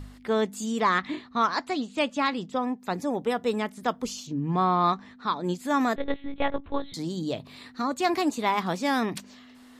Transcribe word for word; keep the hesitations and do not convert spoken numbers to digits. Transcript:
歌姬啦，好啊，在在家里装，反正我不要被人家知道，不行吗？好，你知道吗？这个私家都破十亿耶。好，这样看起来好像